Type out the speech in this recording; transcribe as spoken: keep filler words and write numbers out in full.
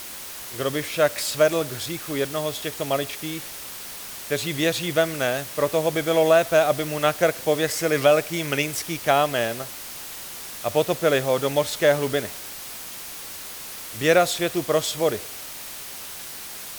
Kdo by však svedl k hříchu jednoho z těchto maličkých, kteří věří ve mne, pro toho by bylo lépe, aby mu na krk pověsili velký mlýnský kámen a potopili ho do mořské hlubiny. Věra světu pro svody.